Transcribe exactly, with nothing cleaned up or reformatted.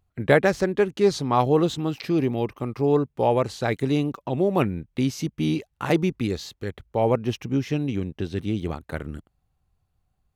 Data centre کِس ماحولَس منٛز چھُ ریموٹ کنٹرول پاور سائیکلنگ عموٗمَن T C P I B یَس پٮ۪ٹھ پاور ڈسٹری بیوشن یونٹہِ ذٔریعہٕ یِوان کرنہٕ۔